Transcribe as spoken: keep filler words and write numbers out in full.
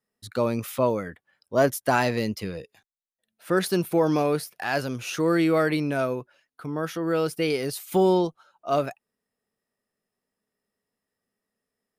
going forward. Let's dive into it. First and foremost, as I'm sure you already know, commercial real estate is full of